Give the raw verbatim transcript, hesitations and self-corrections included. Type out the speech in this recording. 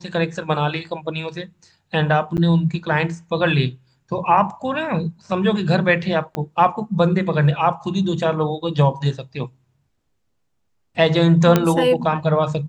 से कनेक्शन बना लिए कंपनियों से, एंड आपने उनकी क्लाइंट्स पकड़ लिए, तो आपको ना समझो कि घर बैठे आपको आपको बंदे पकड़ने, आप खुद ही दो चार लोगों को जॉब दे सकते हो, एज ए इंटर्न हम्म, लोगों सही को काम बात। करवा सकते